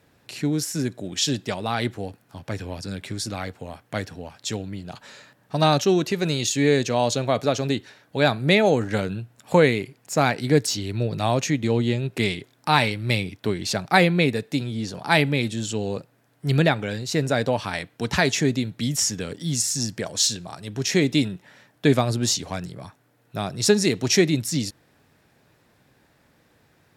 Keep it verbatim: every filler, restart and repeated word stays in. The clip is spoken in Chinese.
Q 四 股市屌拉一波啊！拜托啊，真的 Q 四 拉一波啊！拜托啊，救命啊！好，那祝 Tiffany 十月九号生日快乐！不知道兄弟，我跟你讲，没有人会在一个节目，然后去留言给暧昧对象。暧昧的定义是什么？暧昧就是说，你们两个人现在都还不太确定彼此的意思表示嘛，你不确定对方是不是喜欢你嘛？那你甚至也不确定自己